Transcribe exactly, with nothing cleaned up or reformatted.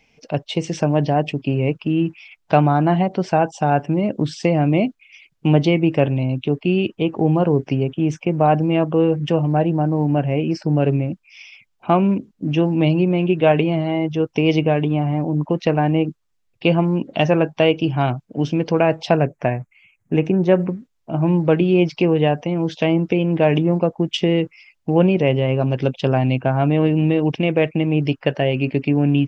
अच्छे से समझ आ चुकी है कि कमाना है तो साथ साथ में उससे हमें मजे भी करने हैं, क्योंकि एक उम्र होती है कि इसके बाद में अब जो हमारी मानो उम्र है, इस उम्र में हम जो महंगी महंगी गाड़ियां हैं, जो तेज गाड़ियां हैं, उनको चलाने के हम ऐसा लगता है कि हाँ उसमें थोड़ा अच्छा लगता है। लेकिन जब हम बड़ी एज के हो जाते हैं उस टाइम पे इन गाड़ियों का कुछ वो नहीं रह जाएगा, मतलब चलाने का हमें उनमें उठने बैठने में ही दिक्कत आएगी, क्योंकि वो नी